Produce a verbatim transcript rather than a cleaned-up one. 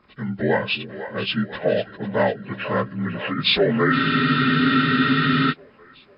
and blessed as he talked about the track of Soulmate.